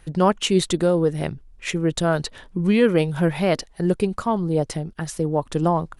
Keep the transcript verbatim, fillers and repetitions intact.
did not choose to go with him," she returned, rearing her head and looking calmly at him as they walked along.